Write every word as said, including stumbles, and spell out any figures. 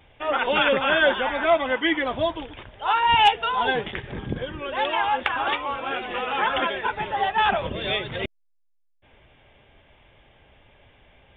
Oye, eh, llama, llama, que pique la foto. ¡Ay, tú! ¡Dale!